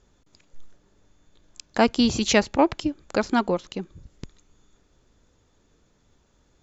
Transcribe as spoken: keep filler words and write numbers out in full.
какие сейчас пробки в красногорске